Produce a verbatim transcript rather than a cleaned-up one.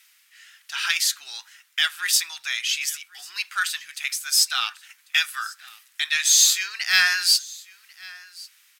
to high school every single day. She's the only person who takes this stop ever. And as soon as